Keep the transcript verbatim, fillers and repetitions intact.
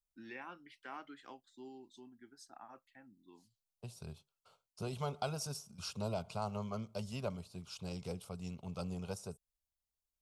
lerne mich dadurch auch so, so eine gewisse Art kennen. So. Richtig. So, ich meine, alles ist schneller, klar. Ne? Man, jeder möchte schnell Geld verdienen und dann den Rest der